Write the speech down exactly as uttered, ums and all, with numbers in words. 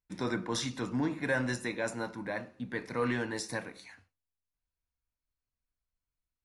depósitos muy grandes de gas natural y petróleo en esta región.